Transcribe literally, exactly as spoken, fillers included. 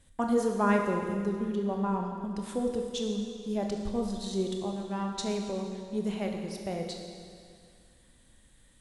On his arrival in the Rue de l'Homme on the fourth of June, he had deposited it on a round table near the head of his bed.